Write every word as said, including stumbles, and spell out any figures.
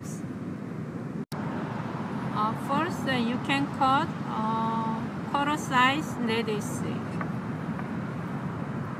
Uh, first, uh, you can cut uh, quarter size lettuce.